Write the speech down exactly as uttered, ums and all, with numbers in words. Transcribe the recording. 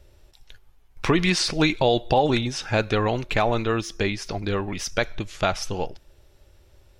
Previously all Polis had their own calendars based on their respective festivals.